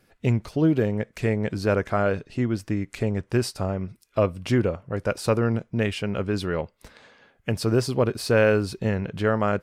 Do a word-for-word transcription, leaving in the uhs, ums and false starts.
including King Zedekiah. He was the king at this time of Judah, right? That southern nation of Israel. And so this is what it says in Jeremiah